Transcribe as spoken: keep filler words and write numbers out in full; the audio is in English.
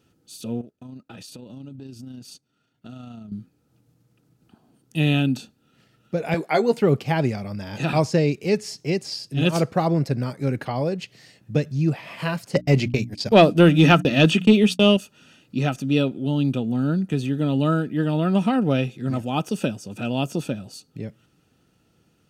Still own, I still own a business. Um, and, but I, I will throw a caveat on that. Yeah. I'll say it's, it's and not it's, a problem to not go to college, but you have to educate yourself. Well, there, you have to educate yourself. You have to be willing to learn, because you're going to learn, you're going to learn the hard way. You're going to have lots of fails. I've had lots of fails. Yep.